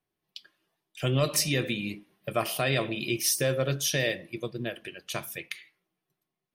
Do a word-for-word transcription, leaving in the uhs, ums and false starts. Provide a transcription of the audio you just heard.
Rhyngot ti a fi, efallai awn ni eistedd ar y trên i fod yn erbyn y traffig.